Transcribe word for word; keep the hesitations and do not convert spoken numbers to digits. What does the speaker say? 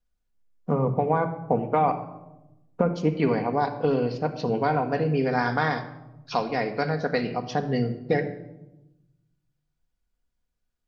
เออเพราะว่าผมก็ก็คิดอยู่ไงครับว่าเออถ้าสมมติว่าเราไม่ได้มีเวลามากเขาใหญ่ก็น่าจะเป็นอีกออปชันหนึ่งแต่